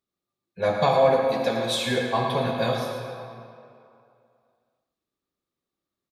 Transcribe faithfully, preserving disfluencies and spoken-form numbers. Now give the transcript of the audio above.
La parole est à Monsieur Antoine Herth.